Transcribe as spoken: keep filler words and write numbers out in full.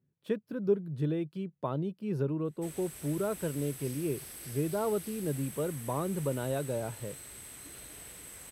चित्रदुर्ग जिले की पानी की जरूरतों को पूरा करने के लिए वेदावती नदी पर बांध बनाया गया है।